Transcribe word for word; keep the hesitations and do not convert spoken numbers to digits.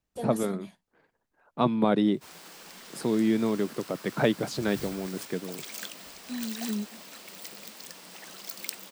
出多分ますよね。あんまりそういう能力とかって開花しないと思うんですけど、うんうん。